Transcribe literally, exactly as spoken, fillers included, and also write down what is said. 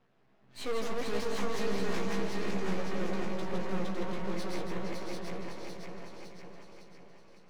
She was the first